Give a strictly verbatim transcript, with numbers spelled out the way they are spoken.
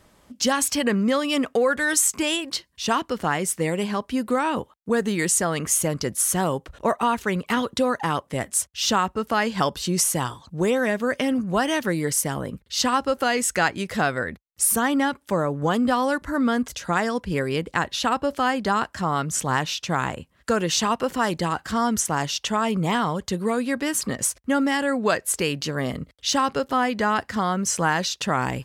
Just hit a million orders stage? Shopify's there to help you grow. Whether you're selling scented soap or offering outdoor outfits, Shopify helps you sell. Wherever and whatever you're selling, Shopify's got you covered. Sign up for a one dollar per month trial period at shopify.com slash try. Go to shopify.com slash try now to grow your business, no matter what stage you're in. Shopify.com slash try.